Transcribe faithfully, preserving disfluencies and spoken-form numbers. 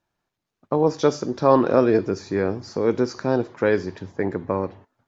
I was just in town earlier this year, so it is kind of crazy to think about.